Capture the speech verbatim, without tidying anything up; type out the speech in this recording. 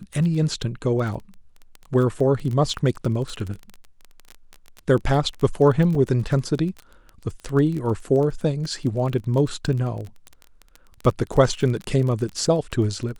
any instant go out, wherefore he must make the most of it. There passed before him with intensity the three or four things he wanted most to know, but the question that came of itself to his lips